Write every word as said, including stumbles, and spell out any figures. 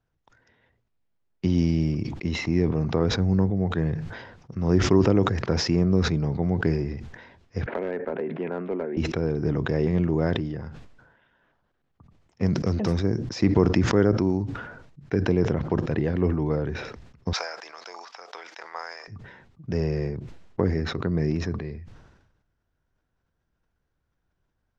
Y, y sí, de pronto a veces uno como que no disfruta lo que está haciendo, sino como que es para, para ir llenando la vista de, de lo que hay en el lugar y ya. Ent- Es- Entonces, si por ti fuera, tú te teletransportarías a los lugares. O sea, a ti no te gusta todo el tema de, de pues eso que me dices de...